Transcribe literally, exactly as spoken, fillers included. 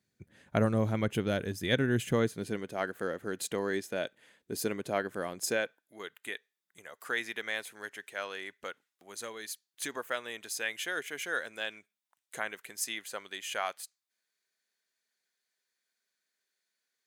I don't know how much of that is the editor's choice and the cinematographer. I've heard stories that the cinematographer on set would get, you know, crazy demands from Richard Kelly, but was always super friendly and just saying, sure, sure, sure, and then kind of conceived some of these shots.